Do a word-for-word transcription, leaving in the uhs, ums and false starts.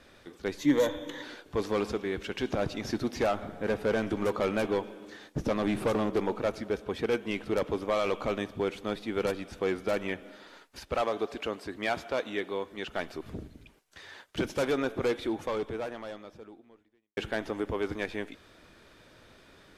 Treściwe, pozwolę sobie je przeczytać. Instytucja referendum lokalnego stanowi formę demokracji bezpośredniej, która pozwala lokalnej społeczności wyrazić swoje zdanie w sprawach dotyczących miasta i jego mieszkańców. Przedstawione w projekcie uchwały pytania mają na celu umożliwienie mieszkańcom wypowiedzenia się w